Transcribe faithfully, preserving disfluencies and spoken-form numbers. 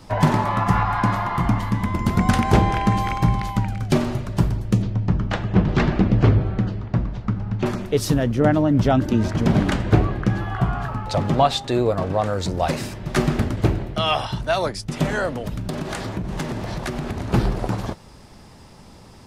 It's an adrenaline junkie's dream. It's a must-do in a runner's life. Ugh, that looks terrible.